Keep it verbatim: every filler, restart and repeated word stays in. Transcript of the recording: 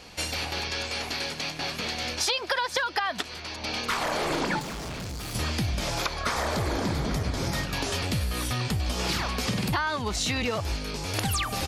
シンクロ召喚。ターンを終了。